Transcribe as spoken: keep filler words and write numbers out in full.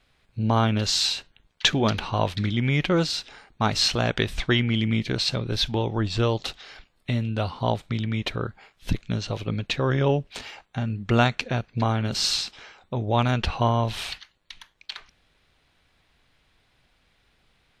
minus two and a half millimeters. My slab is three millimeters, so this will result in the half millimeter thickness of the material. And black at minus one and a half.